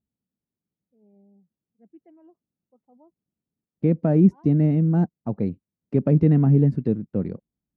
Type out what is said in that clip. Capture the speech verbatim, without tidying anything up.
Eh, repítemelo, por favor. ¿Qué país Ah, tiene más, ok, ¿qué país tiene más islas en su territorio?